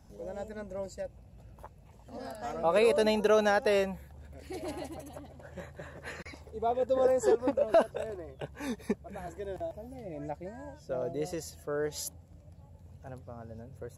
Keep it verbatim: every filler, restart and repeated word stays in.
Wala natin ang drone shot. Okay, ito na yung drone natin. Ibabato mo rin yung cellphone, drone shot na yun eh. Pataas ka na na. Laki nga. So this is first, anong pangalan nun? First